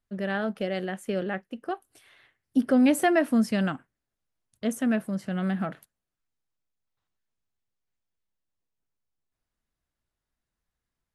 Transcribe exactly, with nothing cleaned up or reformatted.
grado, que era el ácido láctico. Y con ese me funcionó. Ese me funcionó mejor.